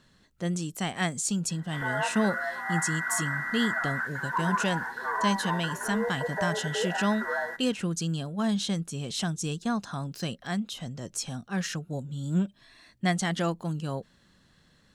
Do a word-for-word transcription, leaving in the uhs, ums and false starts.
登记在案性侵犯人数以及警力等五个标准，在全美三百个大城市中列出今年万圣节上街要糖最安全的前二十五名。南加州共有